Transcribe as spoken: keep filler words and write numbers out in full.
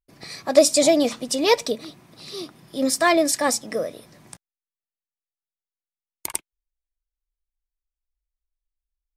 о достижениях пятилетки, им Сталин сказки говорит.